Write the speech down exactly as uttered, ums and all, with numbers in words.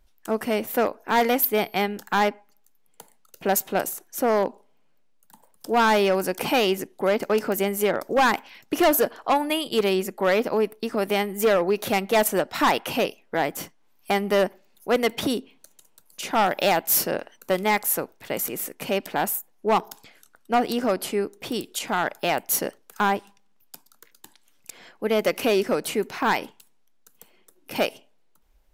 Okay, so I less than m I plus plus. So while the k is greater or equal than zero. Why? Because only it is greater or equal than zero, we can get the pi k, right? And uh, when the p char at uh, the next place is k plus one, not equal to p char at uh, I, we let the k equal to pi k.